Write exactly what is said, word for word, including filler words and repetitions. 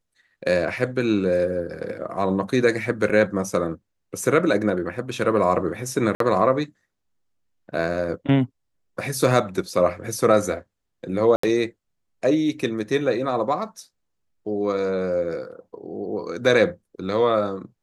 آه، احب ال آه، على النقيض أجي احب الراب مثلا. بس الراب الاجنبي، ما بحبش الراب العربي. بحس ان الراب العربي آه، امم. بحسه هبد بصراحه، بحسه رزع. اللي هو ايه، اي كلمتين لاقيين على بعض و... وده راب اللي هو